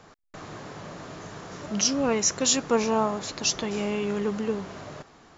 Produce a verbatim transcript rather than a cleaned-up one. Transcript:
джой скажи пожалуйста что я ее люблю